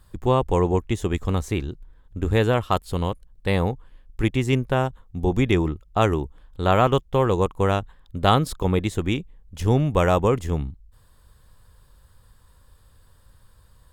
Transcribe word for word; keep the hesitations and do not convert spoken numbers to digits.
তেওঁ পোৱা পৰৱৰ্তী ছবিখন আছিল দুহেজাৰ সাত চনত তেওঁ প্ৰীতি জিন্টা, ববি দেওল আৰু লাৰা দত্তৰ লগত কৰা ডান্স কমেডি ছবি ঝুম বাৰাবাৰ ঝুম।